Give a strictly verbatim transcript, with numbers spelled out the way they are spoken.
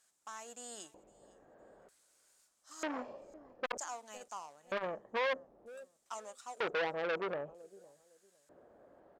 ไปดิจะเอาไงต่อวะเนี่ยเอารถเข้าอู่ไปยังไงเลยที่ไหน